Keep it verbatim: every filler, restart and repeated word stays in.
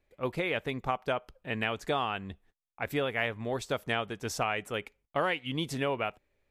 okay, a thing popped up and now it's gone. I feel like I have more stuff now that decides like, all right, you need to know about